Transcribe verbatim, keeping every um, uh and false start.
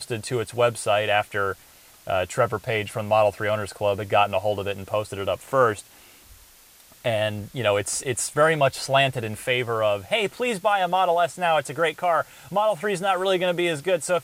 posted to its website after uh, Trevor Page from the Model three Owners Club had gotten a hold of it and posted it up first. And, you know, it's it's very much slanted in favor of, hey, please buy a Model S now. It's a great car. Model three is not really going to be as good. So if